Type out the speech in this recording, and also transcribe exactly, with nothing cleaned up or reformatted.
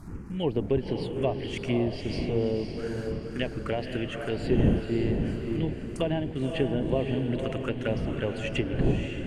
Може да бъде с вафлички, с а, някой краставичка, сиреници, но това няма никакво значение. Важно е молитвата, която трябва да се направи от свещеника.